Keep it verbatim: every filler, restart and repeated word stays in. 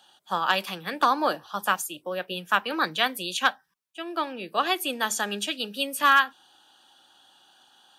何毅霆喺黨媒《學習時報》入邊發表文章指出，中共如果喺戰略上面出現偏差，